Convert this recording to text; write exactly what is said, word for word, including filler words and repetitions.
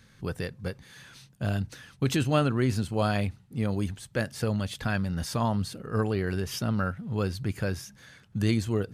with it. But uh, which is one of the reasons why, you know, we spent so much time in the Psalms earlier this summer, was because these were